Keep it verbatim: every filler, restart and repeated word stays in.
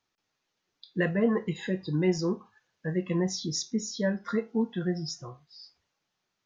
La benne est faite maison avec un acier spécial très haute résistance.